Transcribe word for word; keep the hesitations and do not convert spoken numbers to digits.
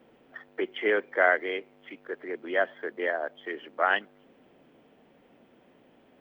pe cel care și că trebuia să dea acești bani